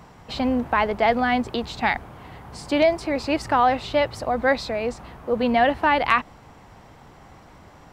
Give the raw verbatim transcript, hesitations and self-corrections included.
by the deadlines each term. Students who receive scholarships or bursaries will be notified after